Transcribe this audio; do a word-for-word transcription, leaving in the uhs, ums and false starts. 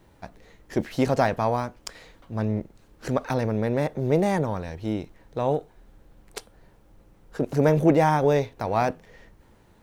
คือพี่เข้าใจป่ะว่ามันคืออะไรมันไม่ไม่ไม่แน่นอนเลยพี่แล้วคือคือแม่งพูดยากเว้ยแต่ว่า